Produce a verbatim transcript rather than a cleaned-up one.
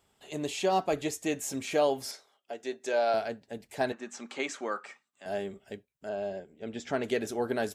In the shop, I just did some shelves. I did. Uh, I, I kind of did some casework. I, I, uh, I'm just trying to get as organized